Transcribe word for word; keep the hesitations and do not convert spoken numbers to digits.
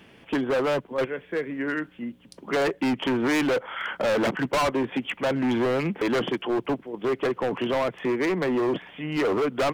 qu'ils avaient un projet sérieux qui, qui pourrait utiliser le, euh, la plupart des équipements de l'usine. Et là, c'est trop tôt pour dire quelles conclusions à tirer, mais il y a aussi, euh, dans